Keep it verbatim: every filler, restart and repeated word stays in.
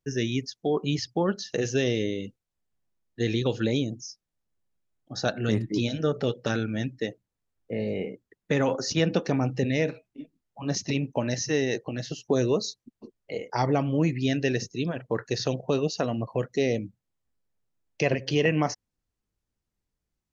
es de eSport- eSports, es de, de League of Legends. O sea, lo Sí, sí. entiendo totalmente. Eh, pero siento que mantener un stream con ese, con esos juegos eh, habla muy bien del streamer, porque son juegos a lo mejor que, que requieren más